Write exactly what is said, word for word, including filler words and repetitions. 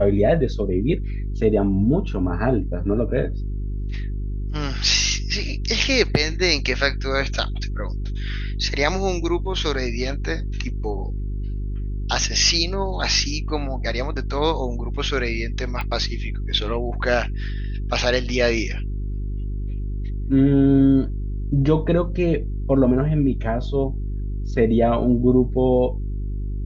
probabilidades de sobrevivir serían mucho más altas, ¿no lo crees? Mm, sí, sí, es que depende en qué factor estamos, te pregunto. ¿Seríamos un grupo sobreviviente tipo asesino, así como que haríamos de todo, o un grupo sobreviviente más pacífico, que solo busca pasar el día a día? Mm, yo creo que, por lo menos en mi caso, sería un grupo